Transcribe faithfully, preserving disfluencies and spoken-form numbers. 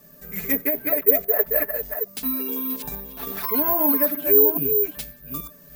Oh, we got the kiwi!